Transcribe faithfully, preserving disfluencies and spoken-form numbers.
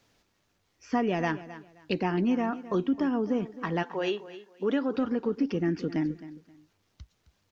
Zaila da, eta gainera ohituta gaude halakoei gure gotorlekutik erantzuten.